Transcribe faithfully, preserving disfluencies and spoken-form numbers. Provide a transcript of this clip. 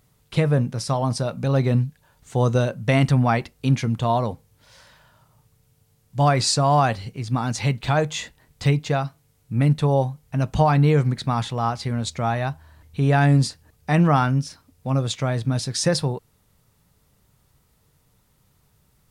Kevin the Silencer Billigan for the bantamweight interim title. By his side is Martin's head coach, teacher, mentor and a pioneer of mixed martial arts here in Australia. He owns and runs one of Australia's most successful